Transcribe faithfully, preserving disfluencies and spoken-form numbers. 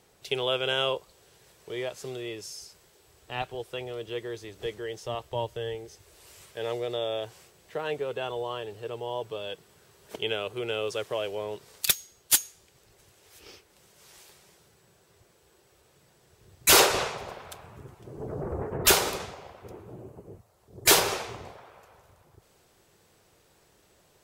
eighteen eleven out. We got some of these apple thingamajiggers, these big green softball things, and I'm gonna try and go down a line and hit them all, but you know, who knows, I probably won't.